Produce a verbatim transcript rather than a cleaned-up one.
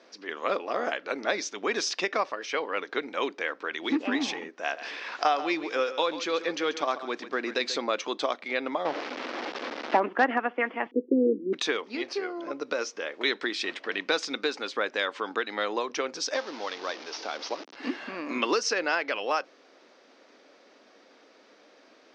It's beautiful. Well, all right. Nice. The way to kick off our show. We're on a good note there, Brittany. We appreciate that. Uh, we uh, enjoy, enjoy talking with you, Brittany. Thanks so much. We'll talk again tomorrow. Sounds good. Have a fantastic day. You too. You, you too. too. Have the best day. We appreciate you, Brittany. Best in the business right there from Brittany Merlot. Joins us every morning right in this time slot. Mm-hmm. Melissa and I got a lot